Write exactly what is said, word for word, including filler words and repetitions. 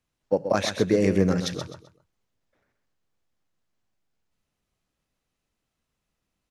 Başka bir evrene açılan.